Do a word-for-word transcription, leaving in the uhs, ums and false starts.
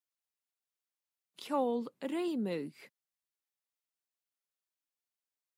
ceol réimeach